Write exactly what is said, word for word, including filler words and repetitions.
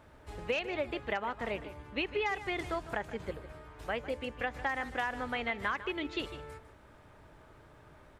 Vemireddy Prabhakar Reddy VPR పేరుతో ప్రసిద్ధులు. YCP ప్రస్థానం ప్రారంభమైన నాటి నుంచి